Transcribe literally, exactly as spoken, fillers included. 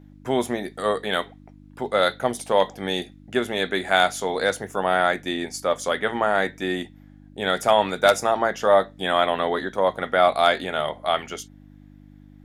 pulls me, uh, you know, pu- uh, comes to talk to me, gives me a big hassle, asks me for my I D and stuff. So I give him my I D, you know, tell him that that's not my truck. You know, I don't know what you're talking about. I, you know, I'm just